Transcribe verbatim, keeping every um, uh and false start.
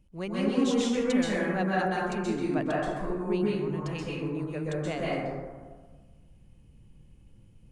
When you wish to return, you have nothing to do but to put ring on a table when you go to bed.